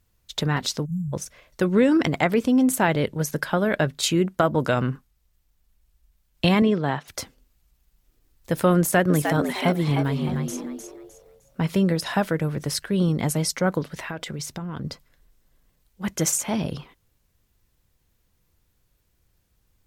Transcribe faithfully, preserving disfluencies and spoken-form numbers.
to match the walls. The room and everything inside it was the color of chewed bubblegum. Annie left. The phone suddenly, suddenly felt heavy, heavy in my hands. hands. My fingers hovered over the screen as I struggled with how to respond. What to say?